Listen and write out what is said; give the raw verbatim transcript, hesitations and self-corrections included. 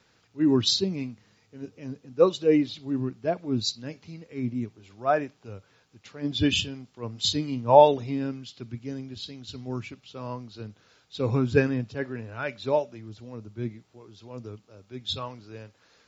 We were singing, and in, in those days, we were. That was nineteen eighty. It was right at the, the transition from singing all hymns to beginning to sing some worship songs. And so Hosanna Integrity and I Exalt Thee was one of the big was one of the uh, big songs then.